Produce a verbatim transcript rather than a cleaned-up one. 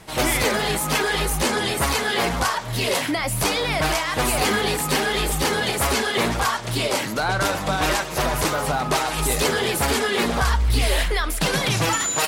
Скинули, скинули, скинули, скинули бабки на стильные тряпки. Скинули, скинули, скинули, скинули бабки. Здоровье в порядке, спасибо за бабки. Скинули, скинули бабки. Нам скинули бабки.